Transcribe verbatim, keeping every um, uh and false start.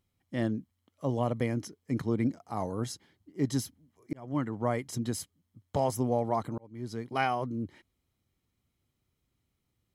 and a lot of bands, including ours, it just, you know, I wanted to write some just balls to the wall rock and roll music, loud and